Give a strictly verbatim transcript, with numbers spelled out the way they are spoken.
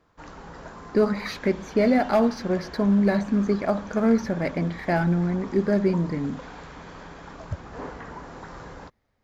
Durch spezielle Ausrüstung lassen sich auch größere Entfernungen überwinden.